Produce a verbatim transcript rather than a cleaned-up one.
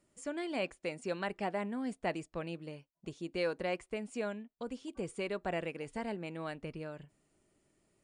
persona en la extensión marcada no está disponible. Digite otra extensión o digite cero para regresar al menú anterior.